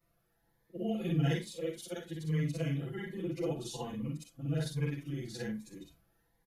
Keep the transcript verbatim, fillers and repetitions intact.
All inmates are expected to maintain a regular job assignment unless medically exempted.